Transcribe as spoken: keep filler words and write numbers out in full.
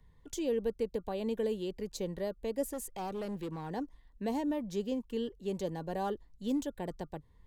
நூற்று எழுபத்தெட்டு பயணிகளை ஏற்றிச் சென்ற பெகசஸ் ஏர்லைன் விமானம் மெஹமெட் ஜிகின்கில் என்ற நபரால் இன்று கடத்தப்பட்டது.